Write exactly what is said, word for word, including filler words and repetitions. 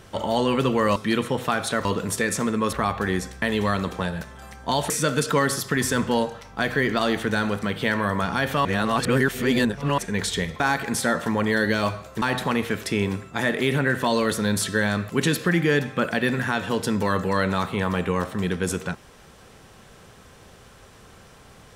all over the world, beautiful five-star world, and stay at some of the most properties anywhere on the planet. All phases of this course is pretty simple. I create value for them with my camera or my iPhone. They unlock your vegan in exchange. Back and start from one year ago. In July twenty fifteen, I had eight hundred followers on Instagram, which is pretty good, but I didn't have Hilton Bora Bora knocking on my door for me to visit them.